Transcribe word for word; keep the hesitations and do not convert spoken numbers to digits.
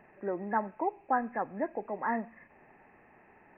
lượng nòng cốt quan trọng nhất của công an.